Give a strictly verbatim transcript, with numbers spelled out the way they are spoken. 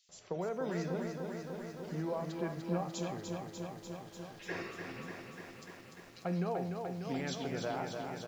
For whatever reason, you opted not to. I know the answer to that.